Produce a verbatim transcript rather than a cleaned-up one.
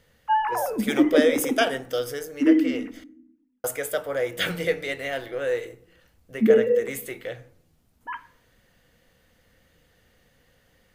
pues, que uno puede visitar. Entonces, mira que más que hasta por ahí también viene algo de, de característica.